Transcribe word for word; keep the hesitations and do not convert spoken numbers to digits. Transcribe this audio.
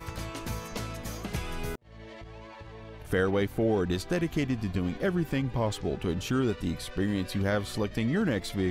Fairway Ford is dedicated to doing everything possible to ensure that the experience you have selecting your next vehicle